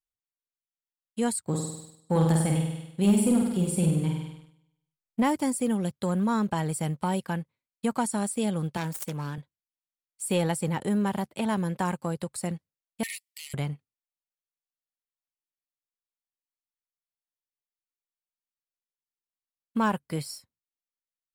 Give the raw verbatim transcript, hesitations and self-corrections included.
Joskus, kultaseni, vien sinutkin sinne. Näytän sinulle tuon maanpäällisen paikan, joka saa sielun tanssimaan. Siellä sinä ymmärrät elämän tarkoituksen ja rakkauden. Markus.